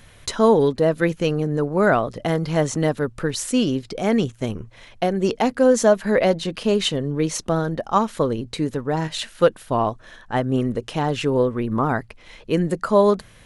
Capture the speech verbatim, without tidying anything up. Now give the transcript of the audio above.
told everything in the world and has never perceived anything, and the echoes of her education respond awfully to the rash footfall, I mean the casual remark, in the cold